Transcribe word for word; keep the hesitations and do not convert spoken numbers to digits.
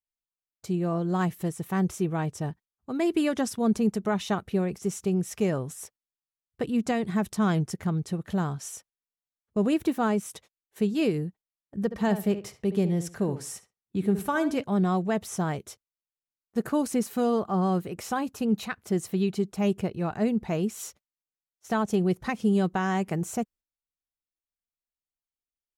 to your life as a fantasy writer, or maybe you're just wanting to brush up your existing skills, but you don't have time to come to a class. Well, we've devised for you the perfect beginner's course. You can find it on our website. The course is full of exciting chapters for you to take at your own pace, starting with packing your bag and setting